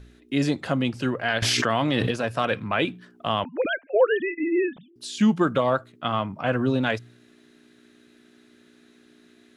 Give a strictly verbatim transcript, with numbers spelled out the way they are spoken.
isn't coming through as strong as I thought it might. Um, super dark. Um, I had a really nice